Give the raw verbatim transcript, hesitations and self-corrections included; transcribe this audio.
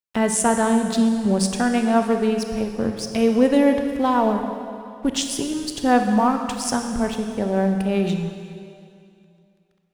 As Sadaijin was turning over these papers, a withered flower, which seems to have marked some particular occasion,